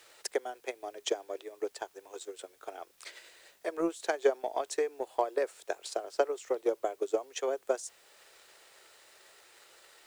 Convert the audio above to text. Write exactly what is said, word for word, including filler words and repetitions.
که من پیمان جمالیون رو تقدیم حضورتون میکنم. امروز تجمعات مخالف در سراسر استرالیا برگزار می شود و